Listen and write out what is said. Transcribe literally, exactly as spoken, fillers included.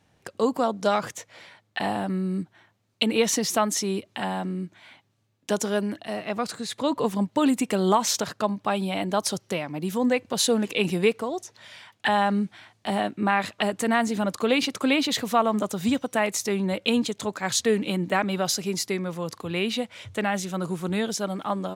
Ik ook wel dacht um, in eerste instantie um, dat er een uh, er wordt gesproken over een politieke lastercampagne en dat soort termen. Die vond ik persoonlijk ingewikkeld. Um, uh, maar uh, ten aanzien van het college. Het college is gevallen omdat er vier partijen steunden. Eentje trok haar steun in. Daarmee was er geen steun meer voor het college. Ten aanzien van de gouverneur is dat een ander